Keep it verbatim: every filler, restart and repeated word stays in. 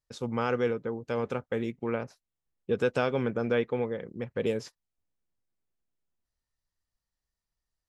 eso Marvel o te gustan otras películas. Yo te estaba comentando ahí como que mi experiencia.